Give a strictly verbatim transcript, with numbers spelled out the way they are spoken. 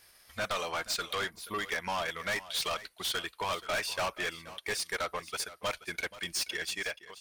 Nädalavahetusel toimus Luige maaelu näituslaad, kus olid kohal ka äsja abiellunud keskerakondlased Martin Repinski ja Siret